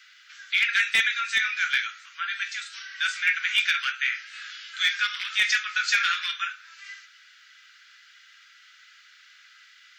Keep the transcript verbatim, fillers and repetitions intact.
डेढ़ घंटे में कम से कम कर लेगा, हमारे बच्चे उसको दस मिनट में ही कर पाते हैं। तो इनका बहुत ही अच्छा प्रदर्शन रहा वहाँ पर।